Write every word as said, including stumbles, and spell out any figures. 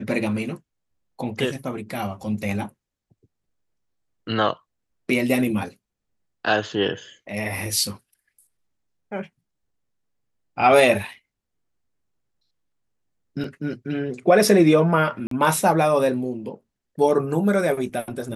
El pergamino, ¿con qué Sí. se fabricaba? Con tela, No, piel de animal. así es. Eso. A ver, mm, mm, mm, ¿cuál es el idioma más hablado del mundo por número de habitantes